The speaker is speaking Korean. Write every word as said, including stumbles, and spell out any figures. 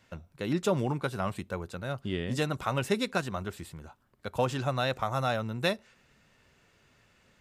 그러니까 일 점 오 룸까지 나눌 수 있다고 했잖아요. 예. 이제는 방을 세 개까지 만들 수 있습니다. 그러니까 거실 하나에 방 하나였는데